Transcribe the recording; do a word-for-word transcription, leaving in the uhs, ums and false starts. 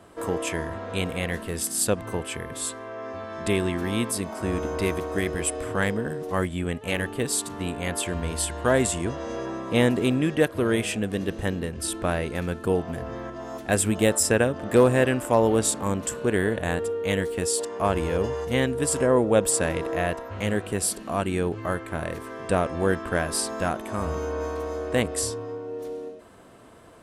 culture in anarchist subcultures. Daily reads include David Graeber's primer, Are You an Anarchist? The Answer May Surprise You, and A New Declaration of Independence by Emma Goldman. As we get set up, go ahead and follow us on Twitter at Anarchist Audio and visit our website at anarchist audio archive dot wordpress dot com. Thanks.